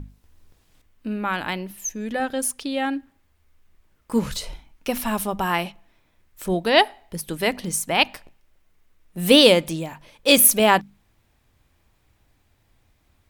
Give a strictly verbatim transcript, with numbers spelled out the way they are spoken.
Mal einen Fühler riskieren? Gut, Gefahr vorbei. Vogel, bist du wirklich weg? Wehe dir, iss wer...